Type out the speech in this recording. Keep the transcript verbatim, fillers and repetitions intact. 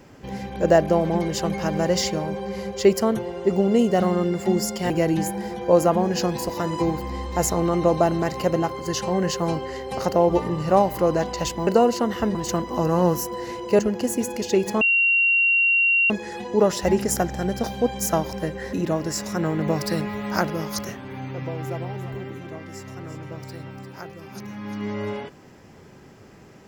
و در دامانشان پرورش یافت. شیطان به گونه‌ای در آنان نفوذ کرد، گریست، با زبانشان سخن گفت، پس آنان را بر مرکب لغزشانشان و خطاب و انحراف را در چشمان دارشان همشان آراست، که چون کسی است که شیطان او را شریک سلطنت خود ساخته، ایراد سخنان باطل پرداخته و با زبان او ایراد سخنان باطل پرداخته.